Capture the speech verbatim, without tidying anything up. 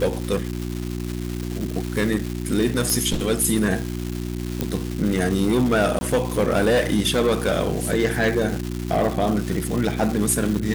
اكتر، وكانت لقيت نفسي في شمال سيناء. وط- يعني يوم ما افكر الاقي شبكة او اي حاجة اعرف اعمل تليفون لحد مثلا من